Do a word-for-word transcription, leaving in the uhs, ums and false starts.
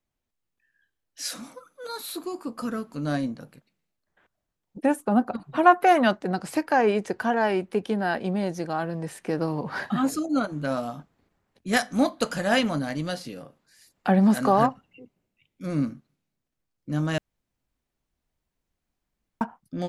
そんなすごく辛くないんだけど。ですか？なんか、ハラペーニョってなんか世界一辛い的なイメージがあるんですけど、ああ、そうなんだ。いや、もっと辛いものありますよ。ありますあの、は、か？うん。名前も